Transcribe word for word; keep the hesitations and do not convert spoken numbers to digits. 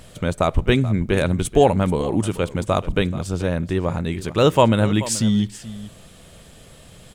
med at starte på bænken. Han blev spurgt, om han var utilfreds med at starte på bænken, og så sagde han, det var han ikke så glad for, men han ville ikke sige